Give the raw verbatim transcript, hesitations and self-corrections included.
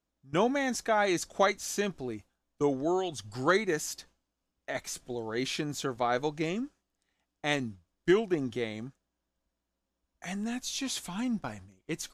No Man's Sky is quite simply the world's greatest exploration survival game and building game, and that's just fine by me. It's